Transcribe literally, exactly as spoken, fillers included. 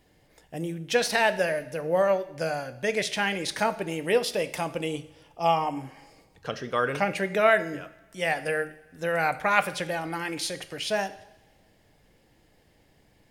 And you just had the the world the biggest Chinese company, real estate company, um, Country Garden. Country Garden. Yep. Yeah, their their uh, profits are down ninety-six percent.